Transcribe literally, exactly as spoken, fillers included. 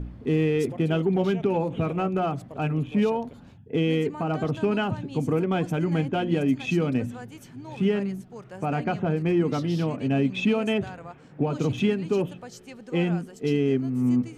eh, que en algún momento Fernanda anunció eh, para personas con problemas de salud mental y adicciones. cien para casas de medio camino en adicciones, cuatrocientos en eh,